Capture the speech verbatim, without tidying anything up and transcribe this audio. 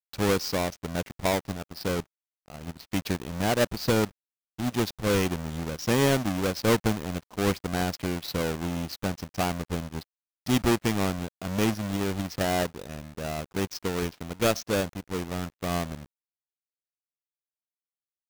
Tourist Sauce, the Metropolitan episode. Uh, he was featured in that episode. He just played in the U S A M, the U S Open, and of course the Masters, so we spent some time with him just debriefing on the amazing year he's had, and uh, great stories from Augusta and people he learned from, and